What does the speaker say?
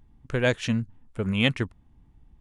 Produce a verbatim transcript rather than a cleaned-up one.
protection from the Interpol.